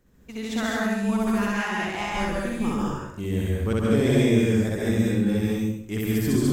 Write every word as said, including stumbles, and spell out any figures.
determine whether or not I have an ad or a coupon. Yeah, but the thing is, at the end of the day, if it's too